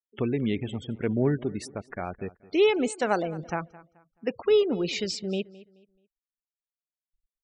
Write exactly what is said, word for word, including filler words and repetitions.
le mie che sono sempre molto distaccate. Dear mister Valenta, the Queen wishes me